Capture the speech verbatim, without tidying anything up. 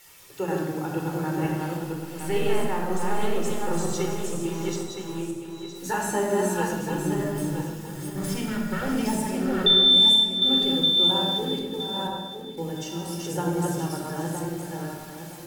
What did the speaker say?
to radu a dokonale, zejména rozmanitost prostředí uvnitř, zásadní zase, musíme velmi jasně proti doktorátu, společnost, zaměstnavatele,